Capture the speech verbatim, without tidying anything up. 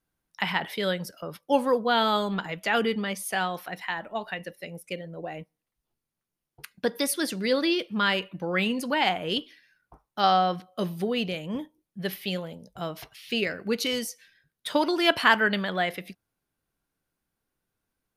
I had feelings of overwhelm. I've doubted myself. I've had all kinds of things get in the way. But this was really my brain's way of avoiding the feeling of fear, which is totally a pattern in my life. If you